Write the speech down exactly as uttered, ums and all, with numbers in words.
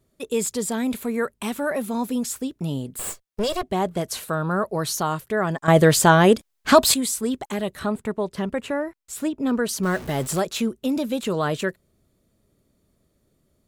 is designed for your ever-evolving sleep needs. Need a bed that's firmer or softer on either side? Helps you sleep at a comfortable temperature? Sleep Number smart beds let you individualize your